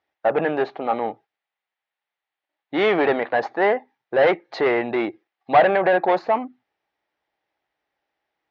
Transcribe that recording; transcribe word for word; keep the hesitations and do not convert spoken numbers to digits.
అభినందిస్తున్నాను. ఈ వీడియో మీకు నచ్చితే లైక్ చేయండి. మరిన్ని వీడియోల కోసం